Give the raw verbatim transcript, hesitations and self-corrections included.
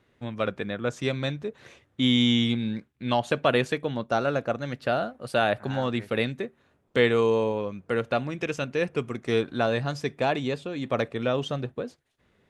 como para tenerlo así en mente. Y mm, no se parece como tal a la carne mechada, o sea, es Ah, como ok. diferente, pero, pero está muy interesante esto porque la dejan secar y eso, ¿y para qué la usan después?